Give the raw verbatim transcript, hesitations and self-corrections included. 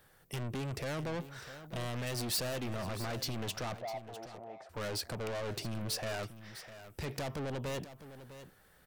in being terrible. Um, as you said, you know, like my team has dropped off, whereas a couple of other teams have picked up a little bit.